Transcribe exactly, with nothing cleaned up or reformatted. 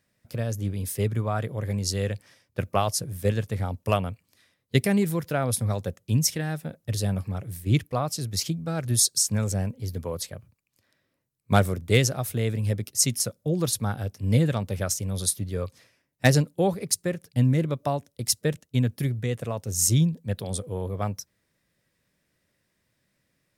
die we in februari organiseren, ter plaatse verder te gaan plannen. Je kan hiervoor trouwens nog altijd inschrijven. Er zijn nog maar vier plaatsjes beschikbaar, dus snel zijn is de boodschap. Maar voor deze aflevering heb ik Sitse Oldersma uit Nederland te gast in onze studio. Hij is een oogexpert en meer bepaald expert in het terug beter laten zien met onze ogen. Want